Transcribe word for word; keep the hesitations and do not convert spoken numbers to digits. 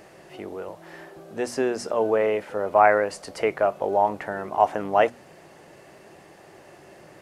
if you will. This is a way for a virus to take up a long-term, often life